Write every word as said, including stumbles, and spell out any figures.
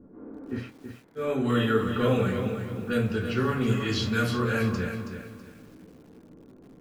If you know where you're going, then the journey is never ending.